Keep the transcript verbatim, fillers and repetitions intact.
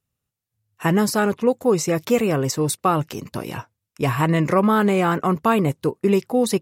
Hän on saanut lukuisia kirjallisuuspalkintoja, ja hänen romaanejaan on painettu yli kuusikymmentä